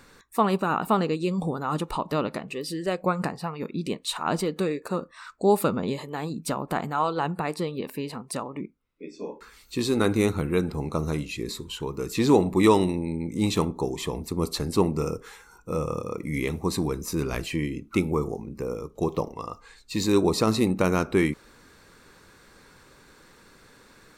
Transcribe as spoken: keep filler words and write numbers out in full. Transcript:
放了一把放了一个烟火然后就跑掉的感觉，其实在观感上有一点差，而且对于客郭粉们也很难以交代，然后蓝白阵也非常焦虑。没错，其实南天很认同刚才雨学所说的，其实我们不用英雄狗熊这么沉重的呃语言或是文字来去定位我们的郭董啊，其实我相信大家对